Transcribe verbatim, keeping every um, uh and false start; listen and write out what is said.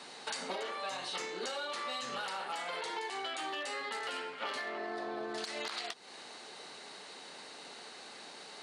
old-fashioned love in my heart.